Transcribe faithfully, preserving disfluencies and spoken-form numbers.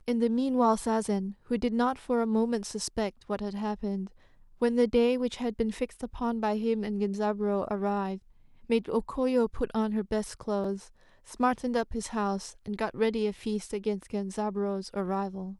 In the meanwhile Sazen, who did not for a moment suspect what had happened, when the day which had been fixed upon by him and Genzaburô arrived, made O Koyo put on her best clothes, smartened up his house, and got ready a feast against Genzaburô's arrival.